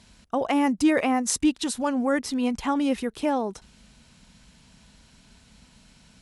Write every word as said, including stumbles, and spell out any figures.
Oh, Anne, dear Anne, speak just one word to me and tell me if you're killed.